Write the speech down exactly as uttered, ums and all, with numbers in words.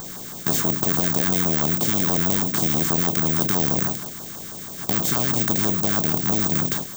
This would prevent anyone killed or remotely from opening the door. Outside, he could hear babble, movement.